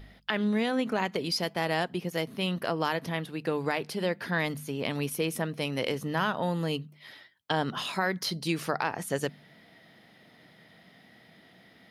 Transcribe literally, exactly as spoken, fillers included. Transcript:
I'm really glad that you set that up, because I think a lot of times we go right to their currency and we say something that is not only um, hard to do for us as a